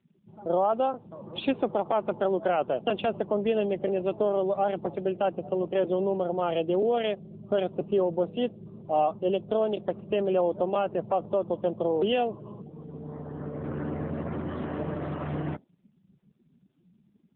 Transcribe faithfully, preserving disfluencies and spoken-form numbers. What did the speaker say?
Roda și suprafața prelucrată. Aceasta combină mecanizatorul are posibilitatea să lucreze un număr mare de ore fără să fie obosit. Electronica, sistemele automate fac totul pentru el.